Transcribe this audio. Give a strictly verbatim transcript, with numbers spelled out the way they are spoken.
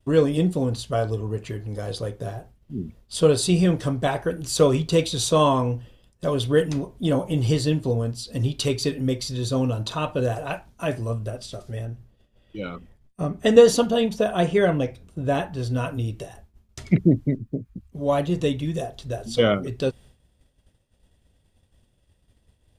really influenced by Little Richard and guys like that. Mm. So to see him come back, so he takes a song that was written, you know, in his influence, and he takes it and makes it his own on top of that. I, I love that stuff, man. Yeah. Um, and there's sometimes that I hear, I'm like, that does not need that. Why did they do that to that song? Yeah. It does.